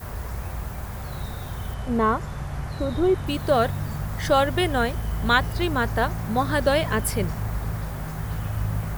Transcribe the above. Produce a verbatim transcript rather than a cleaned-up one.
না, শুধুই পিতর, সর্বে নয়, মাতৃমাতা মহাদয় আছেন।